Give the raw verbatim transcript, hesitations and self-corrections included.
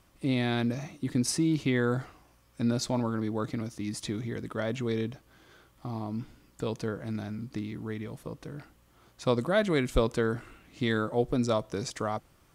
And you can see here in this one we're going to be working with these two here, the graduated um, filter and then the radial filter. So the graduated filter here opens up this drop